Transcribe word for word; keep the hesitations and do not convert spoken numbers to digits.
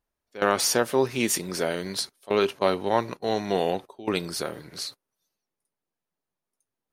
There are several heating zones, followed by one or more cooling zones.